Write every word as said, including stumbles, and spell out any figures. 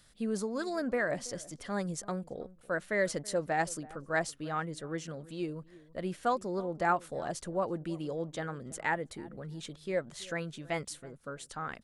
He was a little embarrassed as to telling his uncle, for affairs had so vastly progressed beyond his original view that he felt a little doubtful as to what would be the old gentleman's attitude when he should hear of the strange events for the first time.